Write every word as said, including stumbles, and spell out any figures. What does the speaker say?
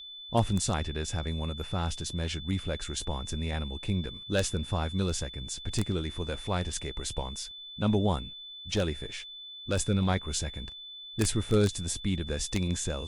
often cited as having one of the fastest measured reflex response in the animal kingdom, less than five milliseconds, particularly for their flight escape response. Number one. Jellyfish. Less than a microsecond. This refers to the speed of their stinging cells